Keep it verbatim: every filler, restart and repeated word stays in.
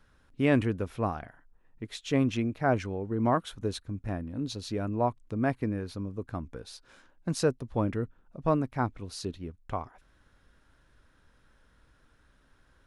He entered the flyer, exchanging casual remarks with his companions as he unlocked the mechanism of the compass and set the pointer upon the capital city of Tarth.